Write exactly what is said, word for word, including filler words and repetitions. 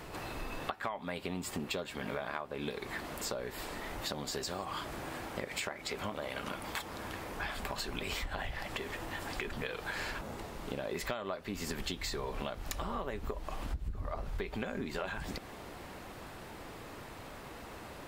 I can't make an instant judgment about how they look. So if, if someone says, oh, they're attractive, aren't they? And I'm like, possibly. I, I don't I don't know. You know, it's kind of like pieces of a jigsaw. Like, oh, they've got, got a rather big nose. I